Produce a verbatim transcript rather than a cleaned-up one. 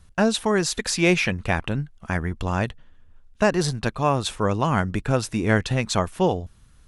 "As for asphyxiation, Captain," I replied, "that isn't a cause for alarm because the air tanks are full.